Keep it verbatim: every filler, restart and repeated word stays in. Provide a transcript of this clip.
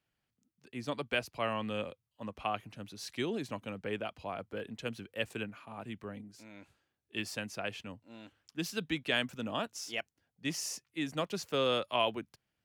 he's not the best player on the on the park in terms of skill. He's not going to be that player, but in terms of effort and heart he brings mm. is sensational. Mm. This is a big game for the Knights. Yep. This is not just for oh, with